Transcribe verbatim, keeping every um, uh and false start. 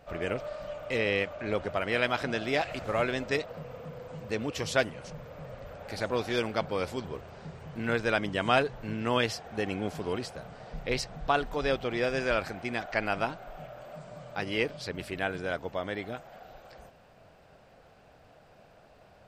primeros, eh, lo que para mí es la imagen del día y probablemente de muchos años que se ha producido en un campo de fútbol. No es de Lamine Yamal, no es de ningún futbolista. Es palco de autoridades de la Argentina-Canadá, ayer, semifinales de la Copa América.